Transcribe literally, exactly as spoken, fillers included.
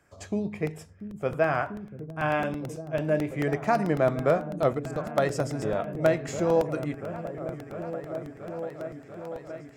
toolkit for that, and and then if you're an Academy member over at Scott Space Lessons, yeah. make sure that you